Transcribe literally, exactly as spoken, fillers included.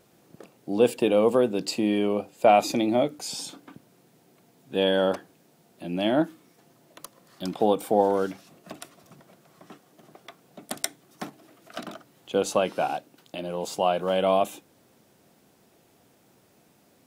lifted over the two fastening hooks, there and there, and pull it forward just like that, and it'll slide right off.